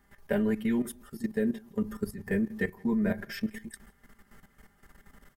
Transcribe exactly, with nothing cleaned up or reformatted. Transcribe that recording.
Dann Regierungspräsident und Präsident der kurmärkischen Kriegsmarine.